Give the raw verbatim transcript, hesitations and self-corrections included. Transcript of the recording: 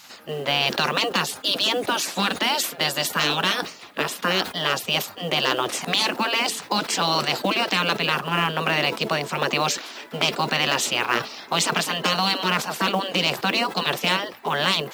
de tormentas y vientos fuertes desde esta hora hasta las diez de la noche. Miércoles ocho de julio, te habla Pilar Nuera en nombre del equipo de informativos de COPE de la Sierra. Hoy se ha presentado en Morazazal un directorio comercial online.